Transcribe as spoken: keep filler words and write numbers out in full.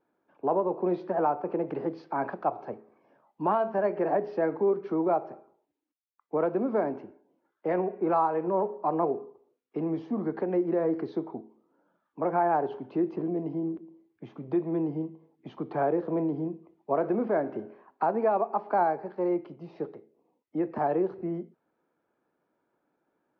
labada kun iyo saddex iyo labaatan garxijis aan ka qabtay maanta garxijis aan ku hor joogaatay waradama fahanti in ilaalino anagu in masuulka kana ilaahay ka soko marka ay isku teetil manihin isku dad manihin isku taariikh manihin waradama fahanti adiga afkaaga ka qeeray kidii fiqi iyo taariikhdii